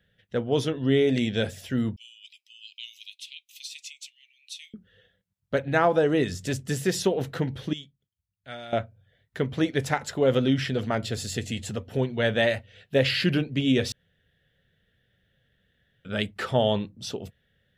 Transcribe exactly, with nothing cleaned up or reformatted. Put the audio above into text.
there wasn't really the through ball, the ball over the top for City to run onto. But now there is. Does does this sort of complete uh, complete the tactical evolution of Manchester City to the point where there there shouldn't be a they can't sort of